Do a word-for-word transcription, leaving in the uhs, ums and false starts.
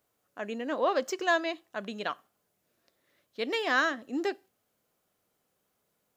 அப்படின்னு. ஓ வச்சுக்கலாமே அப்படிங்கிறான். என்னையா இந்த